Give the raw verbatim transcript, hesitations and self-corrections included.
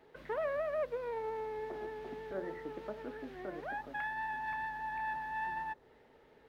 Разрешите послушать, что ли такое?